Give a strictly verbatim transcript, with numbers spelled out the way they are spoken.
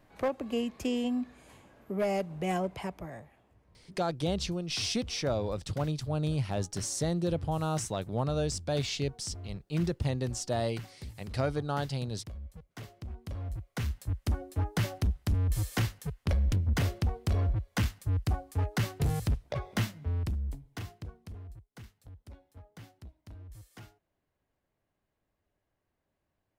propagating red bell pepper. Gargantuan shit show of twenty twenty has descended upon us like one of those spaceships in Independence Day, and COVID nineteen is